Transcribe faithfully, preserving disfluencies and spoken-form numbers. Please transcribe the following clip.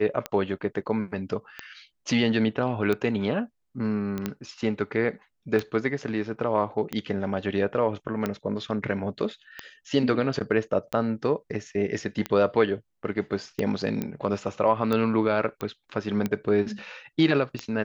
apoyo que te comento, si bien yo mi trabajo lo tenía, mm, siento que después de que salí de ese trabajo y que en la mayoría de trabajos, por lo menos cuando son remotos, siento que no se presta tanto ese, ese tipo de apoyo, porque pues digamos, en, cuando estás trabajando en un lugar, pues fácilmente puedes ir a la oficina